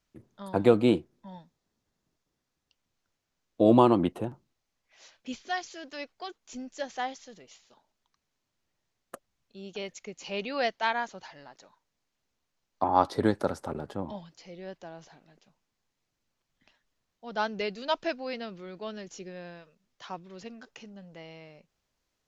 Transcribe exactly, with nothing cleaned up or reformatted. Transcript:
어, 가격이 어. 오만 원 밑에야? 비쌀 수도 있고 진짜 쌀 수도 있어. 이게 그 재료에 따라서 달라져. 아, 재료에 따라서 달라져. 어, 재료에 따라서 달라져. 어, 난 내 눈앞에 보이는 물건을 지금 답으로 생각했는데